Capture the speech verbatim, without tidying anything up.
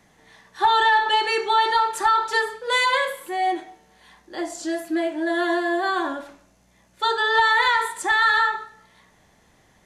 Hold up, baby boy, don't talk, just listen. Let's just make love for the last time.